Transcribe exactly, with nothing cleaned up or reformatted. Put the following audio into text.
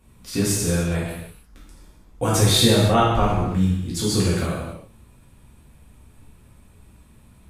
just uh, like once I share that part of me, it's also like a